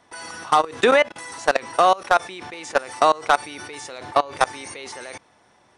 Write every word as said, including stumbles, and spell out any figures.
how we do it. Select all, copy, paste, select all, copy, paste, select all, copy, paste, select